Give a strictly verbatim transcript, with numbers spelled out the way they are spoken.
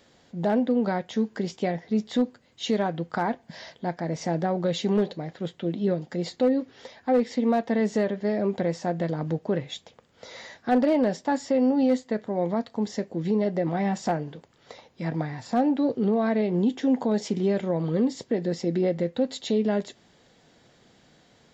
Dandu Ngaciu, Cristian Hrițuc și Radu Car, la care se adaugă și mult mai frustul Ion Cristoiu, au exprimat rezerve în presa de la București. Andrei Năstase nu este promovat cum se cuvine de Maia Sandu, iar Maia Sandu nu are niciun consilier român, spre deosebire de toți ceilalți